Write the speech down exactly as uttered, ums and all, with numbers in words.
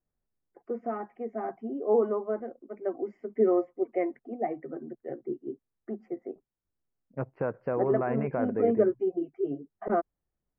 तो साथ के साथ ही ऑल ओवर मतलब उस फिरोजपुर कैंट की लाइट बंद कर दी गई पीछे से। अच्छा अच्छा, वो मतलब लाइन ही उनकी काट दी कोई थी। गलती नहीं थी। हाँ,